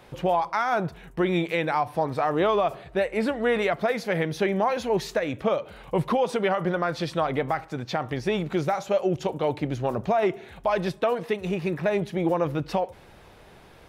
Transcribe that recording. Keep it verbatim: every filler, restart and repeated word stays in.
and bringing in Alphonse Areola, there isn't really a place for him, so he might as well stay put. Of course, we'll be hoping that Manchester United get back to the Champions League because that's where all top goalkeepers want to play, but I just don't think he can claim to be one of the top